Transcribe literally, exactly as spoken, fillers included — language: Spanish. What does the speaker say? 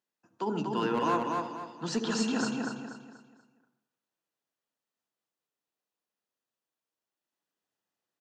Atónito, de verdad. No sé qué hacer.